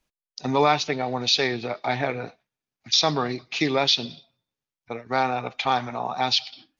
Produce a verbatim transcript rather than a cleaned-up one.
And the last thing I want to say is that I had a, a summary key lesson that I ran out of time, and I'll ask